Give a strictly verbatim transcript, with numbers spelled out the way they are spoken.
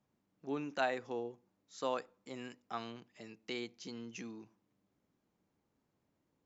Woon Tai Ho Saw Ean Ang and Tay Chin Joo